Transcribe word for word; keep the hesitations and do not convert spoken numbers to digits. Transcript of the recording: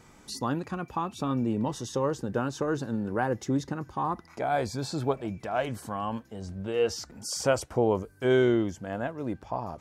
slime that kind of pops on the Mosasaurus and the Dinosaurs, and the Ratatouilles kind of pop. Guys, this is what they died from, is this cesspool of ooze, man. That really popped.